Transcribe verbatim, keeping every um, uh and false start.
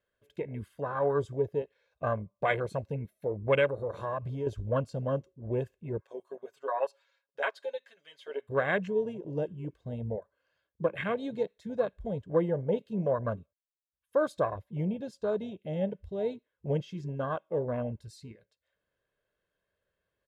get new flowers with it, um, buy her something for whatever her hobby is once a month with your poker withdrawals. That's going to convince her to gradually let you play more. But how do you get to that point where you're making more money? First off, you need to study and play when she's not around to see it.